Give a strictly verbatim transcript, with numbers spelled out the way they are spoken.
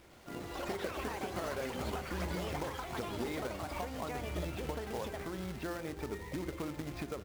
Take a trip to paradise number three. You must just wave and hop on the beach, but for a free journey to the beautiful beaches of